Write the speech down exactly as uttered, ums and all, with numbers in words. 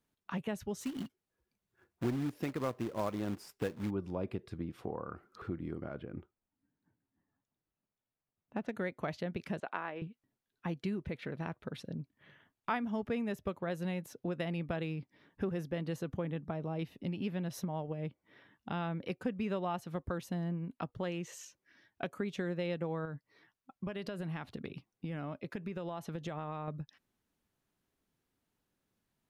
I guess we'll see. When you think about the audience that you would like it to be for, who do you imagine? That's a great question because I I do picture that person. I'm hoping this book resonates with anybody who has been disappointed by life in even a small way. Um, it could be the loss of a person, a place, a creature they adore, but it doesn't have to be. You know, it could be the loss of a job.